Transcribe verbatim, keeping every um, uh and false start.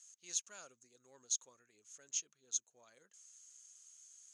He is proud of the enormous quantity of friendship he has acquired.